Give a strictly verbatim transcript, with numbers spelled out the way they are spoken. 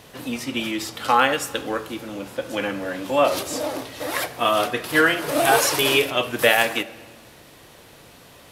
Easy to use ties that work even with when I'm wearing gloves. Uh, the carrying capacity of the bag, it,